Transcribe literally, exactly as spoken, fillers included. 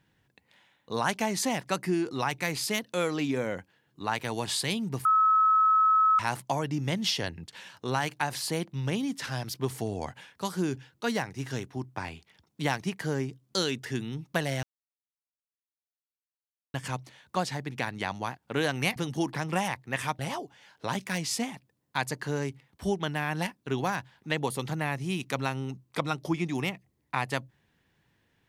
like I said ก็คือ like I said earlier like I was saying before have already mentioned like I've said many times before ก็คือก็อย่างที่เคยพูดไปอย่างที่เคยเอ่ยถึงไปแล้วนะครับก็ใช้เป็นการย้ำว่าเรื่องนี้เพิ่งพูดครั้งแรกนะครับแล้ว like I said อาจจะเคยพูดมานานแล้วหรือว่าในบทสนทนาที่กำลังกำลังคุยกันอยู่เนี่ยอาจจะ